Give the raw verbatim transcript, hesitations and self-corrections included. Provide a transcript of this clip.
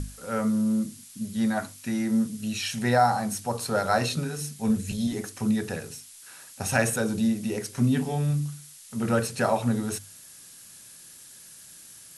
ähm, je nachdem, wie schwer ein Spot zu erreichen ist und wie exponiert der ist. Das heißt also, die, die Exponierung bedeutet ja auch eine gewisse